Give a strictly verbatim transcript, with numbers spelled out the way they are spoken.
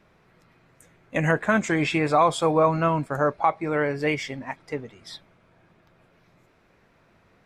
In her country she is also well known for her popularization activities.